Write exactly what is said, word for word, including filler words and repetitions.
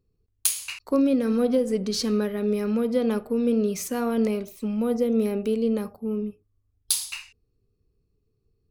Kumi na moja zidisha mara mia moja na kumi ni sawa na elfu moja mia mbili na kumi.